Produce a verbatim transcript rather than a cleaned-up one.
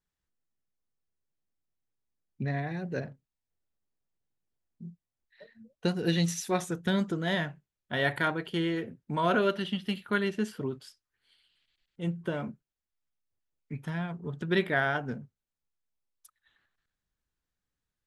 Nada. Tanto, a gente se esforça tanto, né? Aí acaba que uma hora ou outra a gente tem que colher esses frutos. Então, então, muito obrigado.